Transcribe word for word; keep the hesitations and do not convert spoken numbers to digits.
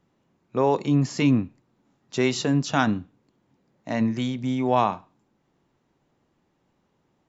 Low Ing Sing, Jason Chan, and Lee Bee Wah.